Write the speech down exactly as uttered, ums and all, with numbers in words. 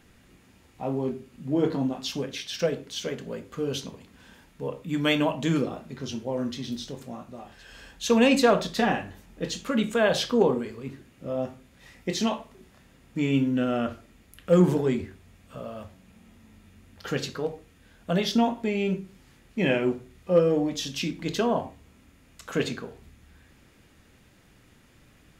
I would work on that switch straight straight away personally. But you may not do that because of warranties and stuff like that. So an eight out of ten, it's a pretty fair score really. Uh, it's not being uh, overly uh, critical, and it's not being, you know, oh, it's a cheap guitar critical.